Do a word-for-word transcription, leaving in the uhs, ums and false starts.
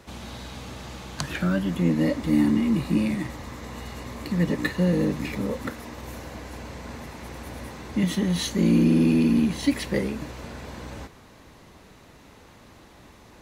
I try to do that down in here. Give it a curved look. This is the six B.